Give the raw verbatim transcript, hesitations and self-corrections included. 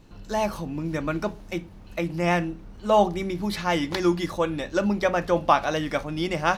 แรกของมึงเนี่ยมันก็ไอไอแนนโลกนี้มีผู้ชายอีกไม่รู้กี่คนเนี่ยแล้วมึงจะมาจมปากอะไรอยู่กับคนนี้เนี่ยฮะ